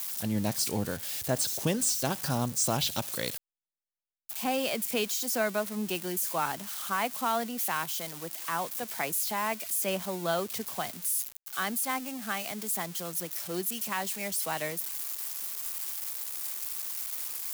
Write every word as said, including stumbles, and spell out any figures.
on your next order. That's quince.com slash upgrade. Hey, it's Paige DeSorbo from Giggly Squad. High quality fashion without the price tag. Say hello to Quince. I'm snagging high-end essentials like cozy cashmere sweaters,